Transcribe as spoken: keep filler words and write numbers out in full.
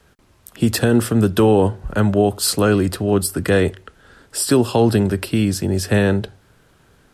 He turned from the door and walked slowly towards the gate, still holding the keys in his hand.